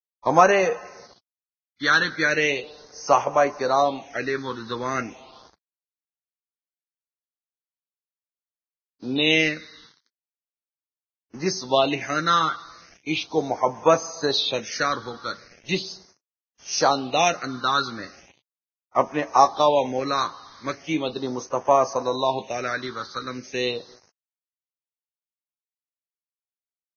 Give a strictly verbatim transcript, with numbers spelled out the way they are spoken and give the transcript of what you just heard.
हमारे प्यारे प्यारे साहबा किराम अलैहिम रिज़वान ने जिस वालिहाना इश्क व मोहब्बत से सरशार होकर जिस शानदार अंदाज में अपने आका व मौला मक्की मदनी मुस्तफ़ा सल्लल्लाहु ताला अलैहि वसल्लम से